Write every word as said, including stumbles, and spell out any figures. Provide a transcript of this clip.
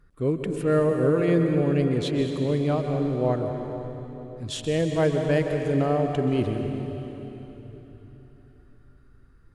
Go to Pharaoh early in the morning as he is going out on the water, and stand by the bank of the Nile to meet him.